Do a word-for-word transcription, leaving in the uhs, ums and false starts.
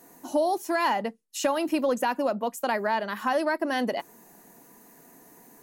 whole thread showing people exactly what books that I read, and I highly recommend that